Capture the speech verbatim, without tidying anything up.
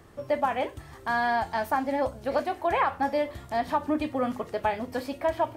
করতে পারেন, সানজানে যোগাযোগ করে আপনাদের স্বপ্নটি পূরণ করতে পারেন, উচ্চশিক্ষার স্বপ্ন